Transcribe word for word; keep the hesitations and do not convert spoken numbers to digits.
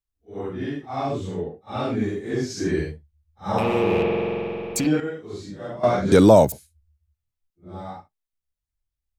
ụdị azụ a na-ese anwụrụ tinyere osikapa jollof na